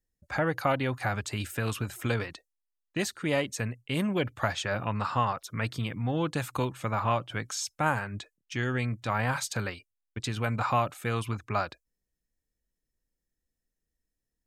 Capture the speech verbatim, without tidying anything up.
pericardial cavity fills with fluid. This creates an inward pressure on the heart, making it more difficult for the heart to expand during diastole, which is when the heart fills with blood.